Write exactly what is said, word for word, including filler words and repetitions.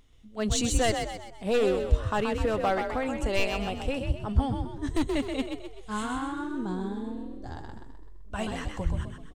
when, when she, she said, said, hey, how do you feel about recording today? I'm like, hey, I'm home. Amanda. Baila con la